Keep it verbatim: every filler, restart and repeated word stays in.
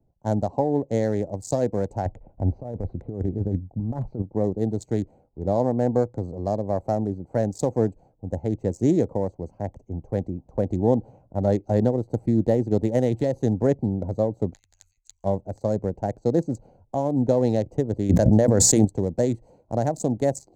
And the whole area of cyber attack and cyber security is a massive growth industry. We'll all remember, because a lot of our families and friends suffered when the H S E, of course, was hacked in twenty twenty-one. And I, I noticed a few days ago, the N H S in Britain has also of a cyber attack. So this is ongoing activity that never seems to abate. And I have some guests